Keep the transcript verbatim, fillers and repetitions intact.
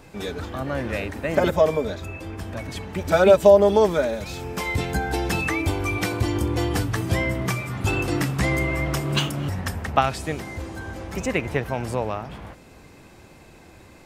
Niyedir? Ana ürəyidir də. Telefonumu ver. Qardaş, bir... Telefonumu ver. Bağışlayın, bir dəqiqə telefonumuz olar.